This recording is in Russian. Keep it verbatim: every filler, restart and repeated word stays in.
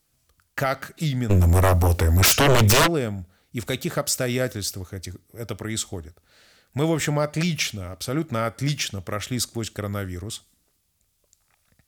как именно мы работаем и что мы делаем, и в каких обстоятельствах этих, это происходит. Мы, в общем, отлично, абсолютно отлично прошли сквозь коронавирус.